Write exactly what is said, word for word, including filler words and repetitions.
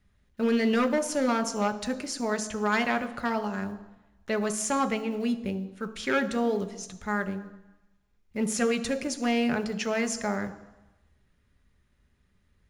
And when the noble Sir Launcelot took his horse to ride out of Carlisle, there was sobbing and weeping for pure dole of his departing. And so he took his way unto Joyous Gard.